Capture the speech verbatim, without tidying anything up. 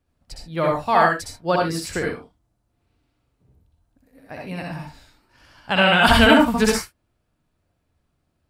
your heart what is true. I, you know, I don't know. I don't know if I'm just